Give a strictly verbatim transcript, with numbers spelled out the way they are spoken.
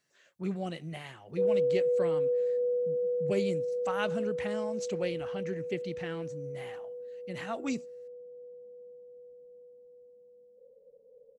We want it now. We want to get from weighing five hundred pounds to weighing one hundred fifty pounds now. And how we